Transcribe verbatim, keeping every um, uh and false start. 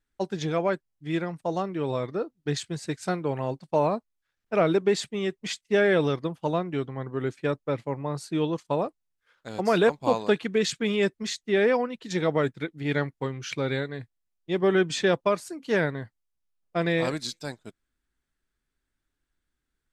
altı gigabayt V RAM falan diyorlardı. beş bin seksen de on altı falan. Herhalde beş bin yetmiş Ti alırdım falan diyordum, hani böyle fiyat performansı iyi olur falan. Ama Evet ama pahalı. laptoptaki beş bin yetmiş Ti'ye on iki gigabayt V RAM koymuşlar yani. Niye böyle bir şey yaparsın ki yani? Hani Abi cidden kötü.